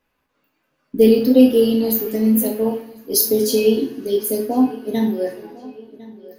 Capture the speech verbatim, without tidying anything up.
Deliturik egin ez dutenentzako espetxeei deitzeko era modernoa.